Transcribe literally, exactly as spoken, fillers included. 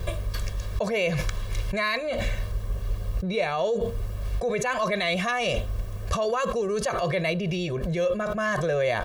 โอเคงั้นเดี๋ยวกูไปจ้างออร์แกไนซ์ให้เพราะว่ากูรู้จักออร์แกไนซ์ดีๆอยู่เยอะมากๆเลยอ่ะ